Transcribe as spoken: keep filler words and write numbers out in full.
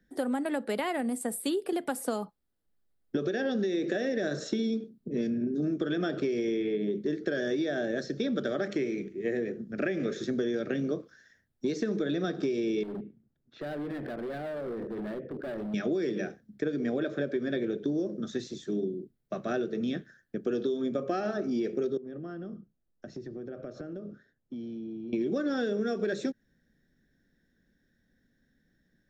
Tu hermano lo operaron, ¿es así? ¿Qué le pasó? Lo operaron de cadera, sí, en un problema que él traía de hace tiempo. ¿Te acordás que es Rengo? Yo siempre le digo Rengo. Y ese es un problema que ya viene acarreado desde la época de mi abuela. Creo que mi abuela fue la primera que lo tuvo. No sé si su papá lo tenía. Después lo tuvo mi papá y después lo tuvo mi hermano. Así se fue traspasando. Y, y bueno, una operación